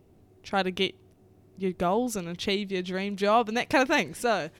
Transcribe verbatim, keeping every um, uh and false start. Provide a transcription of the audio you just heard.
try to get your goals and achieve your dream job and that kind of thing. So